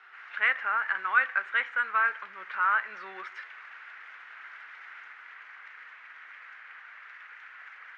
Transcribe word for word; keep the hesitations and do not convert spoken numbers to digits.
Sträter erneut als Rechtsanwalt und Notar in Soest.